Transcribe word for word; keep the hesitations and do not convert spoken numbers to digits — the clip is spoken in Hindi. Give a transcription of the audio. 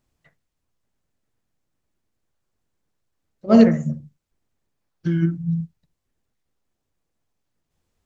समझ रहे हैं? हम्म।